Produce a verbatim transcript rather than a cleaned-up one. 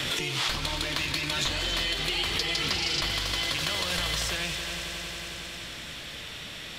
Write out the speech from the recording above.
Come on, baby, be my jalebi, baby. You know what I'ma say?